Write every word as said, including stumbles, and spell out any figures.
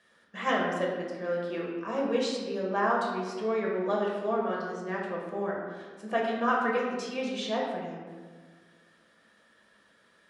Madam, said Prince Curlicue, I wish to be allowed to restore your beloved Florimond to his natural form, since I cannot forget the tears you shed for him.